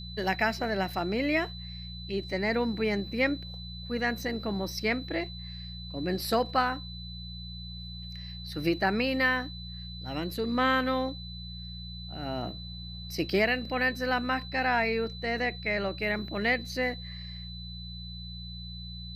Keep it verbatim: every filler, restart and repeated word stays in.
la casa de la familia y tener un buen tiempo. Cuídense como siempre. Comen sopa, su vitamina, lavan sus manos. Uh, si quieren ponerse la máscara, hay ustedes que lo quieren ponerse.